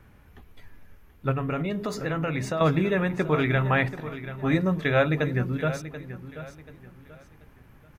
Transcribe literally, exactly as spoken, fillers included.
Los nombramientos eran realizados libremente por el Gran Maestre, pudiendo entregarle candidaturas